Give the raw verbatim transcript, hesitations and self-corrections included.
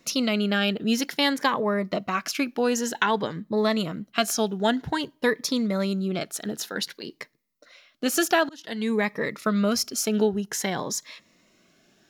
nineteen ninety-nine, music fans got word that Backstreet Boys' album, Millennium, had sold one point one three million units in its first week. This established a new record for most single-week sales,